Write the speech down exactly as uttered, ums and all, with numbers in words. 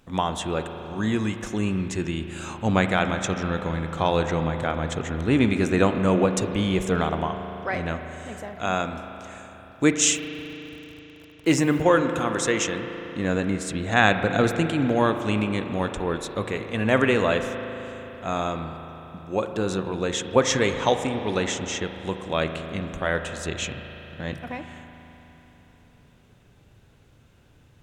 Moms who like really cling to the, oh my God, my children are going to college. Oh my God, my children are leaving, because they don't know what to be if they're not a mom. Right. You know? Exactly. Um, which is an important conversation, you know, that needs to be had. But I was thinking more of leaning it more towards, okay, in an everyday life, um, what does a relation, what should a healthy relationship look like in prioritization, right? Okay.